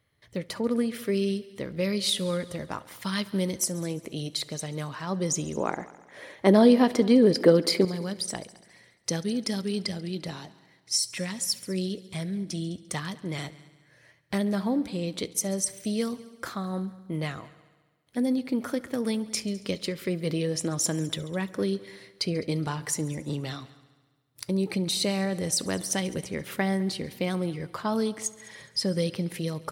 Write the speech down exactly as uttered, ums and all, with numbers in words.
They're totally free, they're very short, they're about five minutes in length each because I know how busy you are. And all you have to do is go to my website, w w w dot stress free m d dot net, and on the homepage it says Feel Calm Now. And then you can click the link to get your free videos and I'll send them directly to your inbox in your email. And you can share this website with your friends, your family, your colleagues so they can feel calm.